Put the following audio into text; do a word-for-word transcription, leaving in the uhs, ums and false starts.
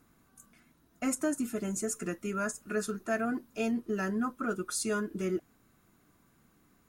Estas diferencias creativas resultaron en la no producción del álbum.